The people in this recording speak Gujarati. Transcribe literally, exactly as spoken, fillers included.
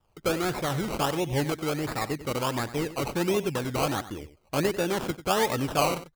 તેના શાહી સાર્વભૌમત્વને સાબિત કરવા માટે અશ્વમેધ બલિદાન આપ્યું અને તેના સિક્કાઓ અનુસાર